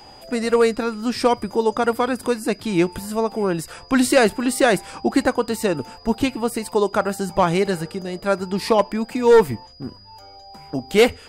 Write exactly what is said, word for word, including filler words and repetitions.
Prenderam a entrada do shopping, colocaram várias coisas aqui. Eu preciso falar com eles. Policiais, policiais, o que tá acontecendo? Por que que vocês colocaram essas barreiras aqui na entrada do shopping? O que houve? Hum. O quê?